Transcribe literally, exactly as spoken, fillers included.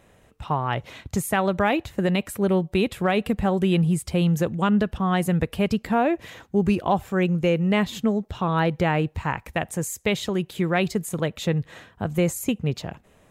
pie. To celebrate for the next little bit, Ray Capaldi and his teams at Wonder Pies and Becchetti Co will be offering their National Pie Day Pack. That's a specially curated selection of their signature